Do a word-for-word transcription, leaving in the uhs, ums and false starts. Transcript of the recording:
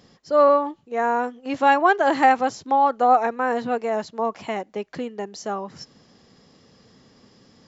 So ya if I want to have a small dog I might as well get a small cat they clean themselves